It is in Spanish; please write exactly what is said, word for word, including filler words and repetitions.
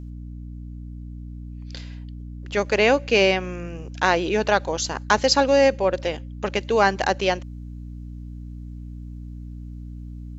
Yo creo que mmm, ah, y otra cosa, ¿haces algo de deporte? Porque tú ant- a ti antes